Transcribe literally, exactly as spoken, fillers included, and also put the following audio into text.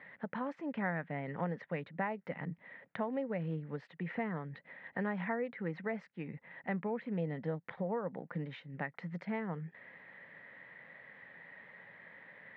A passing caravan on its way to Baghdad told me where he was to be found, and I hurried to his rescue and brought him in a deplorable condition back to the town.